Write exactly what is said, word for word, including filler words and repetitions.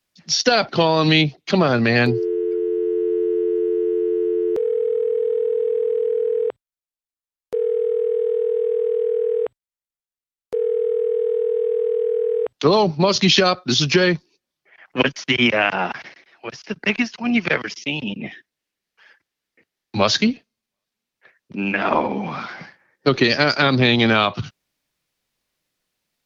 Stop calling me. Come on, man. Hello, Muskie Shop. This is Jay. What's the uh, what's the biggest one you've ever seen? Muskie? No. Okay, I- I'm hanging up.